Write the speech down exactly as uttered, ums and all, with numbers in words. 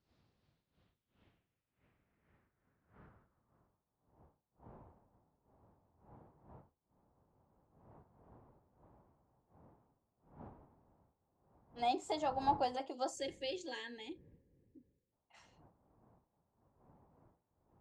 Nem que seja alguma coisa que você fez lá, né?